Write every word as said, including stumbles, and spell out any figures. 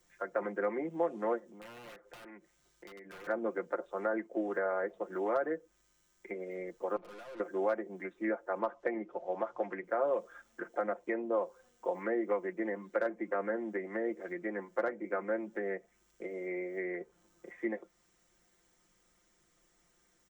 exactamente lo mismo, no, es, no están eh, logrando que personal cubra esos lugares. Eh, por otro lado, los lugares inclusive hasta más técnicos o más complicados lo están haciendo con médicos que tienen prácticamente y médicas que tienen prácticamente eh, sin